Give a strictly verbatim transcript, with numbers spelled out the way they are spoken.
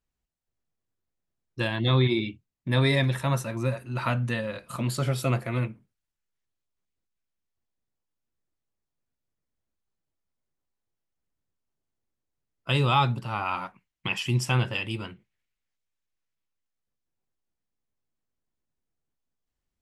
ده ناوي ناوي يعمل خمس اجزاء لحد خمستاشر سنة كمان. ايوه، قعد بتاع عشرين سنة تقريبا.